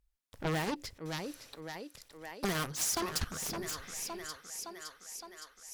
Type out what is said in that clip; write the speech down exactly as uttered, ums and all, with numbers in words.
Right, right, right, right. Now, sometimes, sometimes, sometimes, sometimes, sometimes.